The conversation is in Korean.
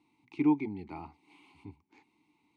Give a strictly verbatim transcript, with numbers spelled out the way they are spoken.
기록입니다.